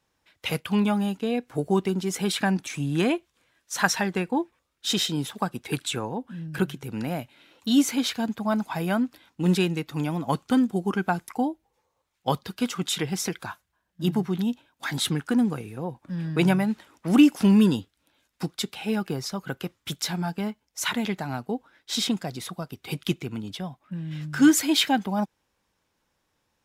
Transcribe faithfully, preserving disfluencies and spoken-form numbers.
대통령에게 보고된 지 세 시간 뒤에 사살되고 시신이 소각이 됐죠. 음. 그렇기 때문에 이 세 시간 동안 과연 문재인 대통령은 어떤 보고를 받고 어떻게 조치를 했을까? 이 부분이 관심을 끄는 거예요. 음. 왜냐하면 우리 국민이 북측 해역에서 그렇게 비참하게 살해를 당하고 시신까지 소각이 됐기 때문이죠. 음. 그 세 시간 동안